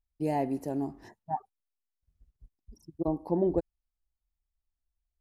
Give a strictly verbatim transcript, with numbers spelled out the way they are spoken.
lievitano. Ma sì, co- comunque